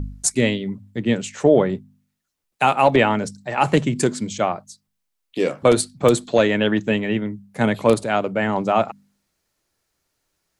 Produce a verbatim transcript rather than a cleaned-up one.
game against Troy, I, I'll be honest, I think he took some shots. Yeah. Post post play and everything, and even kind of close to out of bounds. I